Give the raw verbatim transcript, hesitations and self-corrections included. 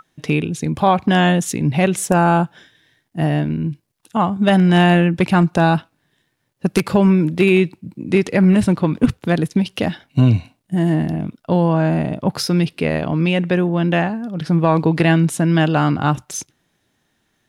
till sin partner, sin hälsa, eh, ja, vänner, bekanta. Så att det, kom, det, det är ett ämne som kommer upp väldigt mycket. Mm. Eh, och eh, också mycket om medberoende. Och liksom, var går gränsen mellan att